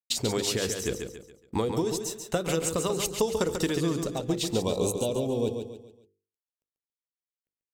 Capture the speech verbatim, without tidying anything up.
личного счастья. Мой гость также рассказал, что характеризует обычного здорового